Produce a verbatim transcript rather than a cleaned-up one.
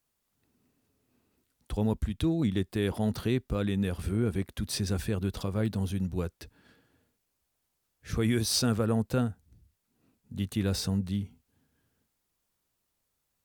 Trois mois plus tôt, il était rentré, pâle et nerveux, avec toutes ses affaires de travail dans une boîte. « Joyeuse Saint-Valentin !» dit-il à Sandy.